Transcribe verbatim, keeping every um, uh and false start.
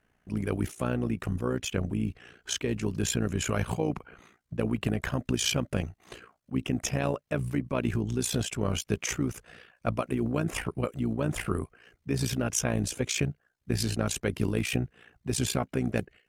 that we finally converged and we scheduled this interview. So I hope that we can accomplish something. We can tell everybody who listens to us the truth about what you went through, what you went through. This is not science fiction. This is not speculation. This is something that